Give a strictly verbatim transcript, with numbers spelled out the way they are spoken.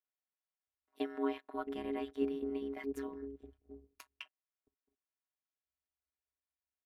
ĩmwe kuongerera igĩrĩ nĩ ithatũ.